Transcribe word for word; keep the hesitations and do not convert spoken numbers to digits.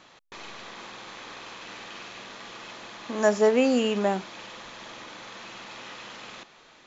назови имя